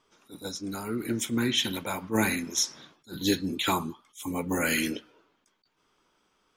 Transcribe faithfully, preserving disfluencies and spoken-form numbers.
that there's no information about brains that didn't come from a brain.